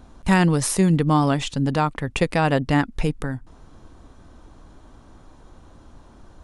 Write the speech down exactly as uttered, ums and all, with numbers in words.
The pan was soon demolished, and the doctor took out a damp paper.